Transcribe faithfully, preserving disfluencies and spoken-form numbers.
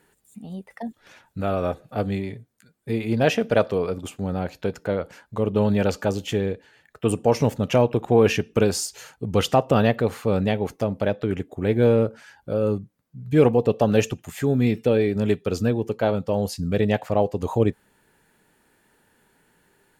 И така. Да, да, да. Ами и, и нашия приятел, ето го споменах, и той така гордо ни разказа, че като започнал в началото, какво беше през бащата на някакъв някакъв там приятел или колега, бил работил там нещо по филми и той, нали, през него така евентуално си намери някаква работа да ходи